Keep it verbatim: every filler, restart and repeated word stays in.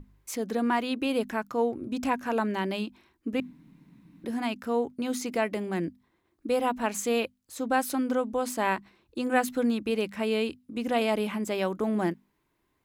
सोद्रोमारि बेरेखाखौ बिथा खालामनानै ब्रिटिश होनायखौ नेवसिगारदोंमोन, बेराफारसे सुभाष चन्द्र बसआ इंराजफोरनि बेरेखायै बिग्रायारि हानजायाव दंमोन।